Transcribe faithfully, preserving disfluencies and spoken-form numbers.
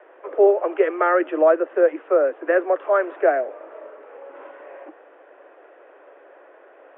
I'm getting married July the thirty-first, so there's my time scale.